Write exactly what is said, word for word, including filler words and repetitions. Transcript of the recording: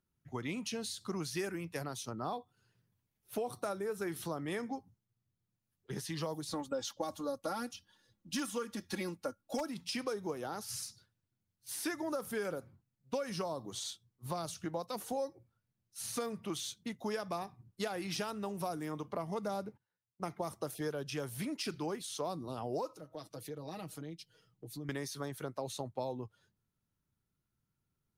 Corinthians, Cruzeiro e Internacional, Fortaleza e Flamengo, esses jogos são os das quatro da tarde, dezoito e trinta, Coritiba e Goiás, segunda-feira, dois jogos, Vasco e Botafogo, Santos e Cuiabá, e aí já não valendo para a rodada, na quarta-feira, dia vinte e dois, só na outra quarta-feira lá na frente, o Fluminense vai enfrentar o São Paulo